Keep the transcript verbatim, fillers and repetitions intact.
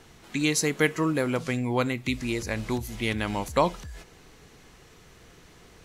T S I petrol developing one eighty P S and two hundred fifty newton meters of torque.